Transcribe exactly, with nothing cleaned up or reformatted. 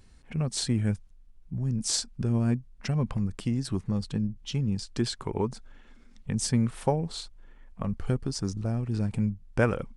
I do not see her wince, though I drum upon the keys with most ingenious discords, and sing false on purpose as loud as I can bellow.